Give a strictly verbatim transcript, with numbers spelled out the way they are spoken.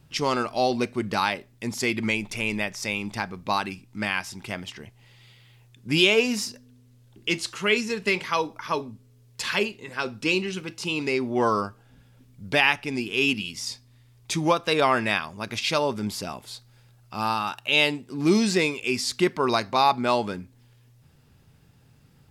you on an all-liquid diet and say to maintain that same type of body mass and chemistry. The A's, it's crazy to think how how tight and how dangerous of a team they were back in the eighties to what they are now, like a shell of themselves. Uh, and losing a skipper like Bob Melvin